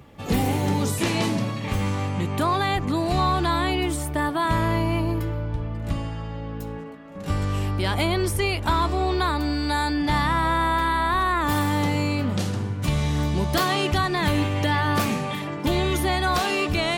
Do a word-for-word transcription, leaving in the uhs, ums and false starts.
Uusin, nyt olet luona ystäväin. Ja ensi avun annan näin. Mut aika näyttää, kun sen oikein